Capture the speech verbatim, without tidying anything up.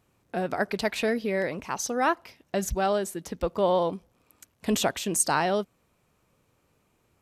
of architecture here in Castle Rock, as well as the typical construction style.